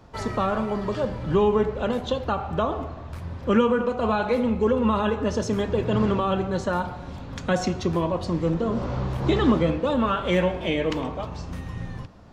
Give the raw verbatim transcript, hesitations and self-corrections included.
Kasi parang kumbaga, lowered, ano siya, top down? O lowered ba tawagin? Yung gulong umahalik na sa simento, ito naman umahalik na sa uh, sitio mga paps. Ang ganda oh. Yun ang maganda, mga aerong-aero mga paps.